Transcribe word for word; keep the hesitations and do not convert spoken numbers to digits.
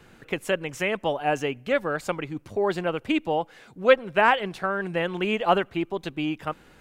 could set an example as a giver, somebody who pours into other people, wouldn't that in turn then lead other people to become